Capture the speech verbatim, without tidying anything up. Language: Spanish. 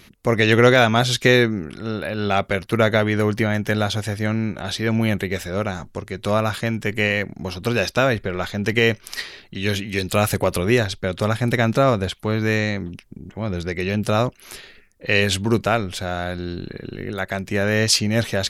Porque yo creo que además es que la apertura que ha habido últimamente en la asociación ha sido muy enriquecedora, porque toda la gente que... Vosotros ya estabais, pero la gente que... Y yo, yo he entrado hace cuatro días, pero toda la gente que ha entrado después de... Bueno, desde que yo he entrado, es brutal. O sea, el, el, la cantidad de sinergias